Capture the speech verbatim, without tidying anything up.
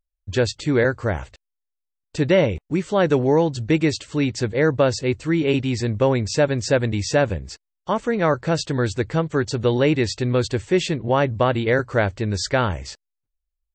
just two aircraft. Today, we fly the world's biggest fleets of Airbus A three eighties and Boeing seven seventy-sevens, offering our customers the comforts of the latest and most efficient wide-body aircraft in the skies.